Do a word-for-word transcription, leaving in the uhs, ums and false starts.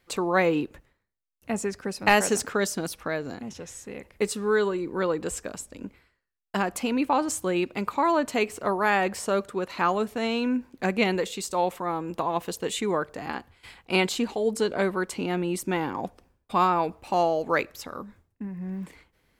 to rape as his Christmas as present. his Christmas present. It's just sick. It's really, really disgusting. Uh, Tammy falls asleep, and Carla takes a rag soaked with halothane, again, that she stole from the office that she worked at, and she holds it over Tammy's mouth while Paul rapes her. Mm-hmm.